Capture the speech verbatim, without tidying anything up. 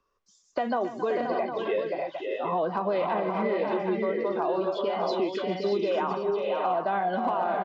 三到五个人的感觉，然后他会按日就是说多少欧一天去出租这样。呃，当然的话，